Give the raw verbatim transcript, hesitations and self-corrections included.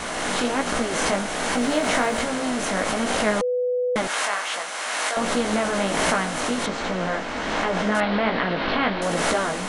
She had pleased him, and he had tried to amuse her in a careless fashion, though he had never made fine speeches to her, as nine men out of ten would have done.